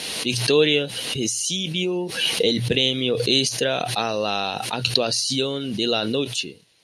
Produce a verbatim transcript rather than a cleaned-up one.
Victoria recibió el premio extra a la actuación de la noche.